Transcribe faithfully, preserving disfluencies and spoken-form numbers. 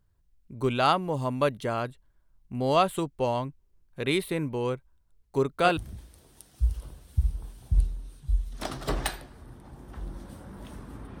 ਗੁਲਾਮ ਮੁਹੰਮਦ ਜਾਜ਼, ਮੋਆ ਸੂ ਪੋਂਗ, ਰੀ-ਸਿਨਬੋਰ ਕੁਰਕਾ